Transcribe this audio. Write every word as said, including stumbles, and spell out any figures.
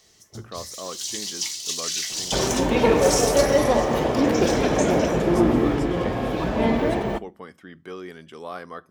across all exchanges, the largest single. four point three billion dollars in July, marking